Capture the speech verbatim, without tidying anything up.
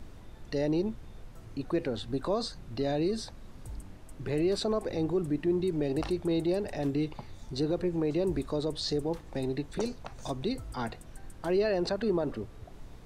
than in equators, because there is variation of angle between the magnetic meridian and the geographic meridian because of shape of magnetic field of the earth. Are your answer to iman true?